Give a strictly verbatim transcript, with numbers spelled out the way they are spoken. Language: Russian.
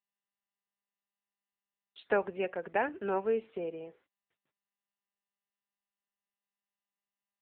Что, где, когда новые серии.